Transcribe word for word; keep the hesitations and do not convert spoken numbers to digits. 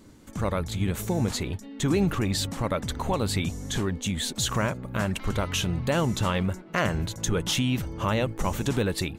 product uniformity, to increase product quality, to reduce scrap and production downtime, and to achieve higher profitability.